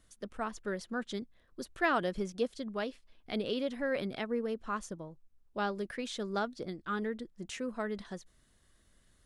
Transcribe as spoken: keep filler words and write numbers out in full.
The prosperous merchant was proud of his gifted wife and aided her in every way possible, while Lucretia loved and honored the true-hearted husband.